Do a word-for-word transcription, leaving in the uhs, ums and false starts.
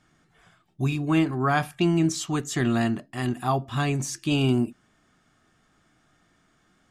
We went rafting in Switzerland and alpine skiing.